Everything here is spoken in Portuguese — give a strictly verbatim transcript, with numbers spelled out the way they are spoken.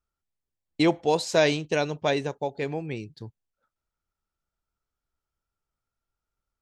Eu posso sair e entrar no país a qualquer momento.